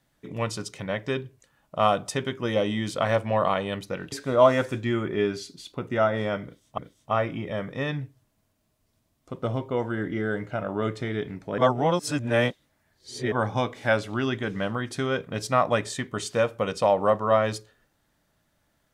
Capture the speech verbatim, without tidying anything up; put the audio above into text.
once it's connected. Uh, typically I use, I have more I E Ms that are, basically all you have to do is put the I E M, I E M in, put the hook over your ear and kind of rotate it in place. Our silver hook has really good memory to it. It's not like super stiff, but it's all rubberized.